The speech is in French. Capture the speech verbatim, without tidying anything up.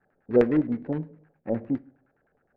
Vous avez, dit-on, un fils.